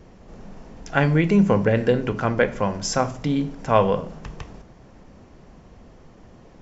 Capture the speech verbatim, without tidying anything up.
I am waiting for Brandon to come back from Safti Tower.